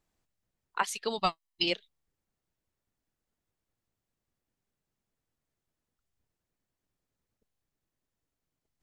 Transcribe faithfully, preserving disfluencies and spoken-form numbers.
así como para vivir.